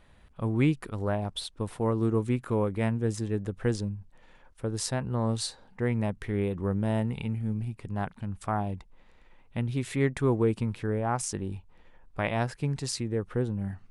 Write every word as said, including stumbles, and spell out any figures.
A week elapsed before Ludovico again visited the prison, for the sentinels during that period were men in whom he could not confide, and he feared to awaken curiosity by asking to see their prisoner.